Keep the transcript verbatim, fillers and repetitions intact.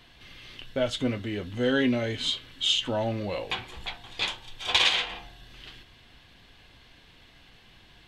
That's going to be a very nice, strong weld.